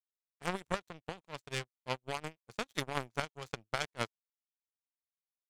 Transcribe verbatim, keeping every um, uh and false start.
And we've heard some phone calls today of wanting, essentially wanting Zach Wilson back as